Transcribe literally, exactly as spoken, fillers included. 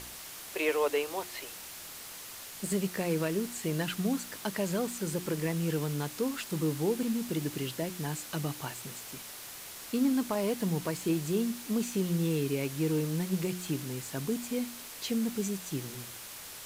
Природа эмоций. За века эволюции наш мозг оказался запрограммирован на то, чтобы вовремя предупреждать нас об опасности. Именно поэтому по сей день мы сильнее реагируем на негативные события, чем на позитивные.